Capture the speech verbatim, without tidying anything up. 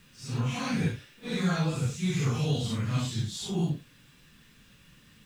So we're trying to figure out what the future holds when it comes to school